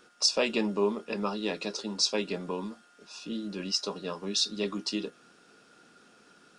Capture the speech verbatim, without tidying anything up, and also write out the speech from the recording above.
Zwijgenboom est marié à Catherine Zwijgenboom, fille de l'historien russe Yagutil.